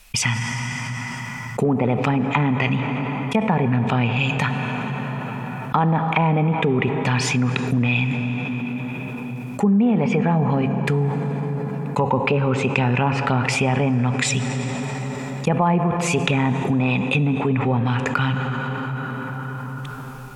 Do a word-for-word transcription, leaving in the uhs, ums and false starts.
Isän, kuuntele vain ääntäni ja tarinan vaiheita. Anna ääneni tuudittaa sinut uneen. Kun mielesi rauhoittuu, koko kehosi käy raskaaksi ja rennoksi, ja vaivut sikään uneen ennen kuin huomaatkaan.